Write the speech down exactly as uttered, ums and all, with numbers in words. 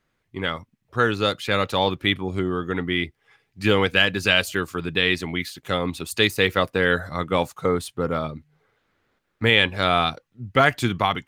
you know, prayers up. Shout out to all the people who are going to be dealing with that disaster for the days and weeks to come. So stay safe out there, uh, Gulf Coast. But, um, man, uh, back to the Bobby